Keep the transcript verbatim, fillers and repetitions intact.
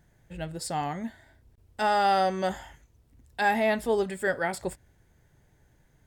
of the song. Um, a handful of different Rascal